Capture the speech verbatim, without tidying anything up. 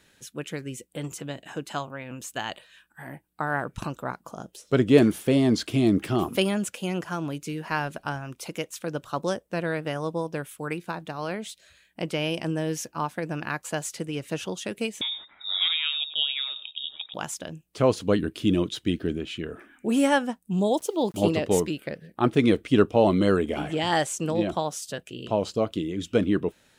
which are these intimate hotel rooms that are, are our punk rock clubs. But again, fans can come. Fans can come. We do have um, tickets for the public that are available. They're forty-five dollars a day, and those offer them access to the official showcase. Weston. Tell us about your keynote speaker this year. We have multiple, multiple keynote speakers. I'm thinking of Peter, Paul, and Mary guy. Yes, Noel yeah. Paul Stuckey. Paul Stuckey, who's been here before.